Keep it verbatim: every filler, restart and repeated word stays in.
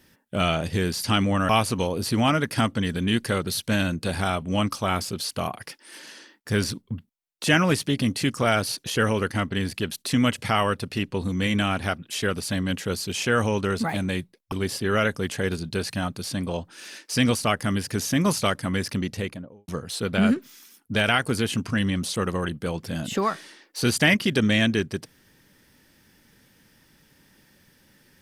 uh, his Time Warner possible is he wanted a company, the NewCo, the spin, to have one class of stock. Because generally speaking, two-class shareholder companies gives too much power to people who may not have share the same interests as shareholders, right. and they, at least theoretically, trade as a discount to single single stock companies, because single stock companies can be taken over, so that mm-hmm. that acquisition premium is sort of already built in. Sure. So Stankey demanded that